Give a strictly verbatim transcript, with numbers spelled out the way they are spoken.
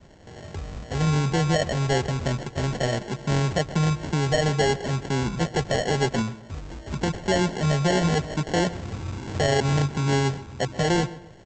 and we give and very consent and uh, it means that means to validate and to justify everything. It takes place in a very nice feature, uh, we need to use a tariff